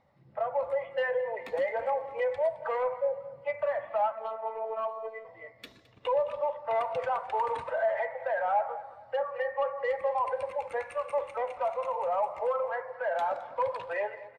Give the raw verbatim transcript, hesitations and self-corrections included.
Para vocês terem uma ideia, não teve um campo que prestasse no município. Todos os campos já foram é, recuperados, pelo menos oitenta ou noventa por cento dos campos da zona rural foram recuperados, todos eles.